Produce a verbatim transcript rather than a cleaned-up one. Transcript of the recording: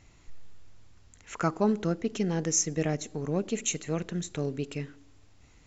в каком топике надо собирать уроки в четвертом столбике